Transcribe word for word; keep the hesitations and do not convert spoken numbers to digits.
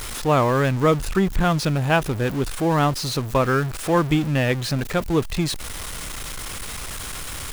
flour and rub three pounds and a half of it with four ounces of butter, four beaten eggs, and a couple of teaspoons